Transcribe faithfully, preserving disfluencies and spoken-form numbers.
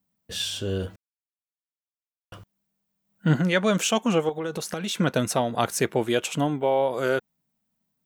Ja byłem w szoku, że w ogóle dostaliśmy tę całą akcję powietrzną, bo